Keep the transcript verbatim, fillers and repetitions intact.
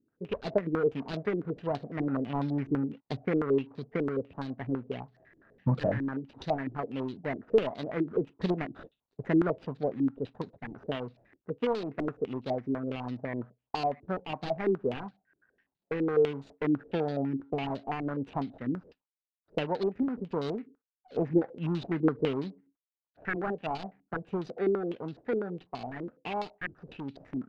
I don't know, I've done this work at the moment and I'm using a theory called theory of planned behaviour. Okay. Um, to try and help me work through it. And it, it's pretty much, it's a lot of what you just talked about. So the theory basically goes along the lines of our, our behaviour is informed by our intentions. So what we tend to do is what usually we do. However, that is all informed by our attitude to something.